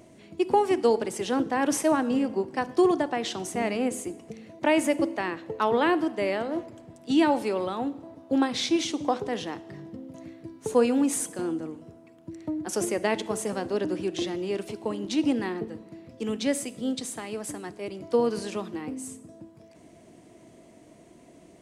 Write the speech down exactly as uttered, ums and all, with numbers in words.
e convidou para esse jantar o seu amigo Catulo da Paixão Cearense para executar, ao lado dela e ao violão, o machixe corta-jaca. Foi um escândalo. A Sociedade Conservadora do Rio de Janeiro ficou indignada e no dia seguinte saiu essa matéria em todos os jornais.